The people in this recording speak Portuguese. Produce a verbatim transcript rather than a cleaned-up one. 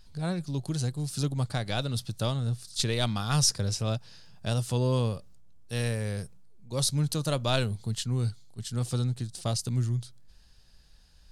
Caralho, que loucura, será que eu fiz alguma cagada no hospital? Eu tirei a máscara, sei lá. Aí ela falou, é, gosto muito do teu trabalho, continua, continua fazendo o que tu faz, tamo junto.